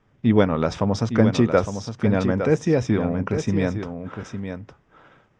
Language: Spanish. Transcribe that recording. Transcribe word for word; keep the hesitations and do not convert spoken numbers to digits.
Y bueno, las famosas Y bueno, las canchitas, famosas finalmente canchitas, sí ha sido un finalmente sí ha crecimiento. sido un crecimiento.